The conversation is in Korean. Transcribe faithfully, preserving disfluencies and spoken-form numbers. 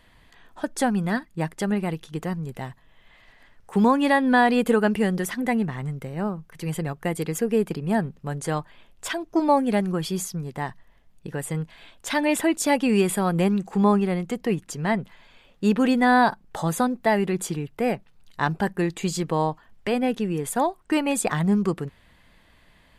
허점이나 약점을 가리키기도 합니다. 구멍이란 말이 들어간 표현도 상당히 많은데요. 그중에서 몇 가지를 소개해드리면 먼저 창구멍이라는 것이 있습니다. 이것은 창을 설치하기 위해서 낸 구멍이라는 뜻도 있지만 이불이나 버선 따위를 지를 때 안팎을 뒤집어 빼내기 위해서 꿰매지 않은 부분,